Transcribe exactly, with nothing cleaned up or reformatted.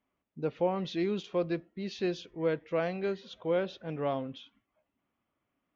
The forms used for the pieces were triangles, squares and rounds.